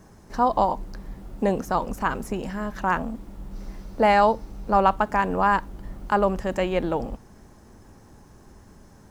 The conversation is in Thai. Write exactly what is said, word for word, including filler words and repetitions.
เข้าออกหนึ่ง สอง สาม สี่ ห้าครั้งแล้วเรารับประกันว่าอารมณ์เธอจะเย็นลง